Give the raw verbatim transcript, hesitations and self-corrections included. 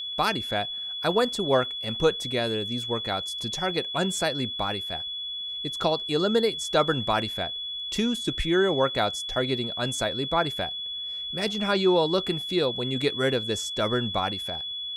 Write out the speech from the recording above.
body fat, I went to work and put together these workouts to target unsightly body fat. It's called Eliminate Stubborn Body Fat, two superior workouts targeting unsightly body fat. Imagine how you will look and feel when you get rid of this stubborn body fat.